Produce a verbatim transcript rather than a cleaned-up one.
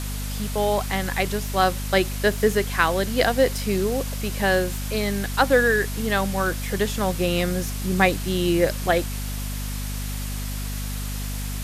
people, and I just love like the physicality of it too, because in other, you know, more traditional games, you might be like